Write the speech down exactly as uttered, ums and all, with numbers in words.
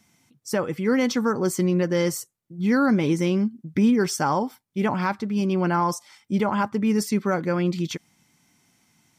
So if you're an introvert listening to this, you're amazing. Be yourself. You don't have to be anyone else. You don't have to be the super outgoing teacher.